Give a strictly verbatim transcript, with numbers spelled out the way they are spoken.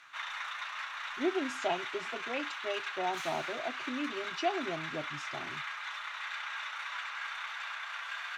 Rubenstein is the great-great-grandfather of comedian Jillian Rubenstein.